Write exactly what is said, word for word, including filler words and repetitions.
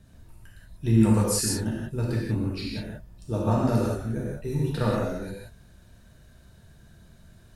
L'innovazione, la tecnologia, la banda larga e ultralarga.